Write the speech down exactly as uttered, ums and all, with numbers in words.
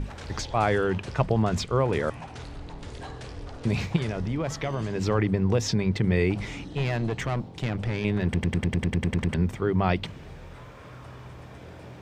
expired a couple months earlier. You know, the U S government has already been listening to me and the Trump campaign and, and through my